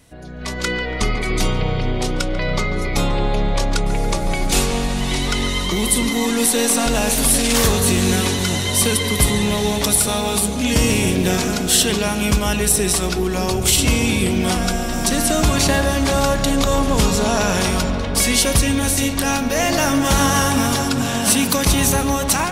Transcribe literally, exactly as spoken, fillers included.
Uthumbulo sesalahla siyothina sesiphuthuma wonke sawazi ukulinda shelanga imali sesabula ukushima thetha kuhlaba ndoda inkomo zayo sisho thina siqambela mama sikhoshisa ngothando